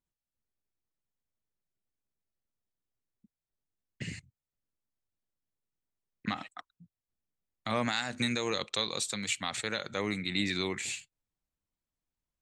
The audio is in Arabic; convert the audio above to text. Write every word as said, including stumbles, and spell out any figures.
مع هو معاها اتنين دوري ابطال اصلا، مش مع فرق دوري انجليزي دول.